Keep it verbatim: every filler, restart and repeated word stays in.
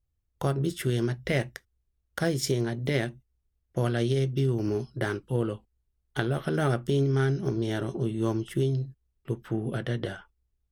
Kot bicwe matek ka i ceng adek pol aye biumo dan polo. Aloka loka piny man omyero oyom cwiny lupur adada.